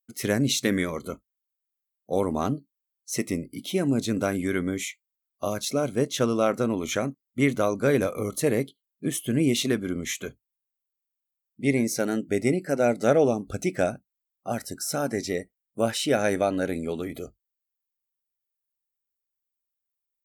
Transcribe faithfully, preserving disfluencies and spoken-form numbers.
tren işlemiyordu. Orman, setin iki yamacından yürümüş, ağaçlar ve çalılardan oluşan bir dalgayla örterek üstünü yeşile bürümüştü. Bir insanın bedeni kadar dar olan patika artık sadece vahşi hayvanların yoluydu.